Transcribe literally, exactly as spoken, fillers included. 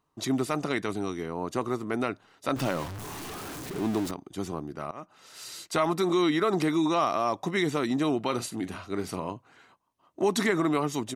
지금도 산타가 있다고 생각해요. 저 그래서 맨날 산타요. 운동삼 죄송합니다. 자, 아무튼 그 이런 개그가 아, 코빅에서 인정을 못 받았습니다. 그래서 어떻게 그러면 할 수 없지.